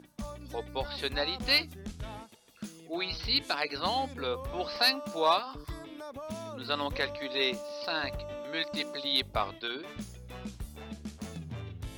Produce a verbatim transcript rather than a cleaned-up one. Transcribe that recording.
proportionnalité, où ici, par exemple, pour cinq poires, nous allons calculer cinq multiplié par deux,